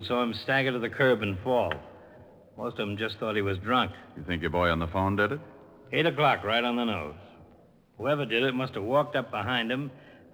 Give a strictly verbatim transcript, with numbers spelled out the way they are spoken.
Saw him stagger to the curb and fall. Most of them just thought he was drunk. You think your boy on the phone did it? Eight o'clock, right on the nose. Whoever did it must have walked up behind him,